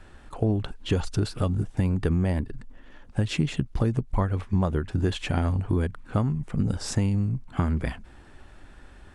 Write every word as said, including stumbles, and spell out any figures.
cold justice of the thing demanded that she should play the part of mother to this child who had come from the same convent.